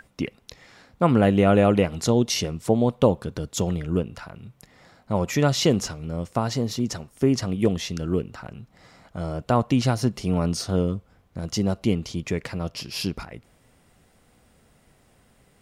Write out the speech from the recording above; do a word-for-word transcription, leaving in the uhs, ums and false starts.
点。那我们来聊聊两周前 Formal Dog 的周年论坛。那我去到现场呢，发现是一场非常用心的论坛。呃，到地下室停完车，那进到电梯就会看到指示牌。